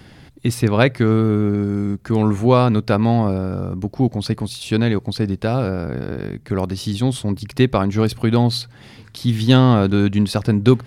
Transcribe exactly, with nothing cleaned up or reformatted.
Et c'est vrai que, qu'on le voit notamment euh, beaucoup au Conseil constitutionnel et au Conseil d'État, euh, que leurs décisions sont dictées par une jurisprudence qui vient de, d'une certaine doc-